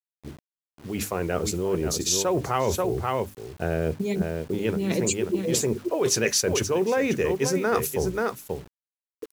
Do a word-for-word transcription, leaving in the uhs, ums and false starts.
we find out as an audience, it's so powerful. So powerful. Uh, yeah. uh, you know, yeah, you think, you know, yeah. you think, oh, it's an eccentric old lady. Isn't that fun? Isn't that fun?